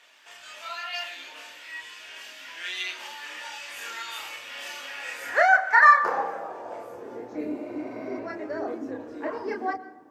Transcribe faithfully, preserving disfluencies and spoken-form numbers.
Woo, come on! I think you have one.